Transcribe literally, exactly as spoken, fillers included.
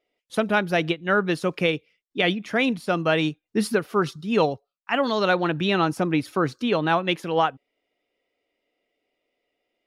sometimes I get nervous. Okay, yeah, you trained somebody. This is their first deal. I don't know that I want to be in on somebody's first deal. Now it makes it a lot